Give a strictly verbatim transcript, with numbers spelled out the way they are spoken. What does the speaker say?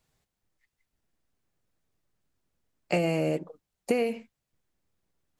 É T.